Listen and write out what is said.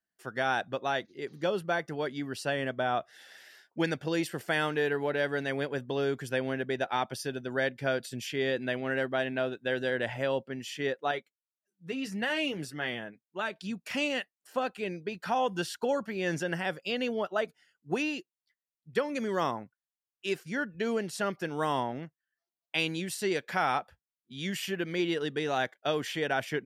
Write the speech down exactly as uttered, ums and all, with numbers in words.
forgot, but like it goes back to what you were saying about when the police were founded or whatever, and they went with blue because they wanted to be the opposite of the redcoats and shit, and they wanted everybody to know that they're there to help and shit. Like these names, man, like you can't fucking be called the Scorpions and have anyone like we. Don't get me wrong. If you're doing something wrong and you see a cop, you should immediately be like, "Oh shit, I shouldn't